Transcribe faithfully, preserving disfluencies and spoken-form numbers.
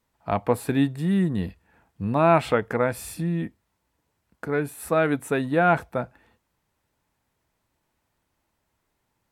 а посредине наша краси... красавица-яхта